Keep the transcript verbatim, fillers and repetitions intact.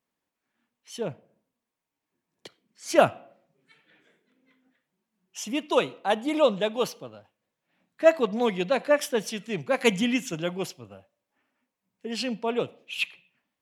Все. Все. Святой, отделен для Господа. Как вот многие, да, как стать святым, как отделиться для Господа? Режим полет.